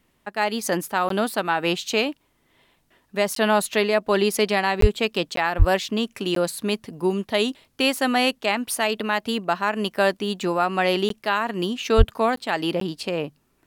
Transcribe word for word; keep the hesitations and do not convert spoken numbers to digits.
સહકારી સંસ્થાઓનો સમાવેશ છે. વેસ્ટર્ન ઓસ્ટ્રેલિયા પોલીસે જણાવ્યું છે કે ચાર વર્ષની ક્લિયો સ્મિથ ગુમ થઈ તે સમયે કેમ્પ સાઇટમાંથી બહાર નીકળતી જોવા મળેલી કારની શોધખોળ ચાલી રહી છે.